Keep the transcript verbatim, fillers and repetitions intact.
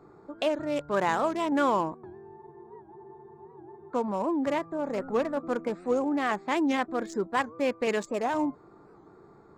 R, por ahora no. Como un grato recuerdo porque fue una hazaña por su parte, pero será un